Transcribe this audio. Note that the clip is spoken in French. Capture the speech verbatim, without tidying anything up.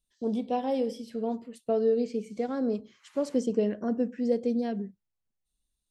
On dit pareil aussi souvent pour le sport de riche, et cetera. Mais je pense que c'est quand même un peu plus atteignable.